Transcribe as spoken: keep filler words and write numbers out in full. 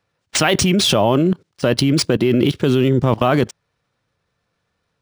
zwei Teams schauen. Zwei Teams, bei denen ich persönlich ein paar Fragezeichen